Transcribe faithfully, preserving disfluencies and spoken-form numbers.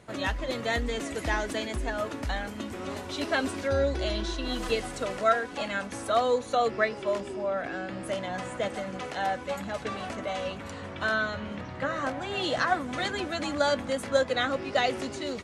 I couldn't have done this without Zaina's help. Um, she comes through and she gets to work, and I'm so, so grateful for um, Zaina stepping up and helping me today. Um, golly, I really, really love this look, and I hope you guys do too.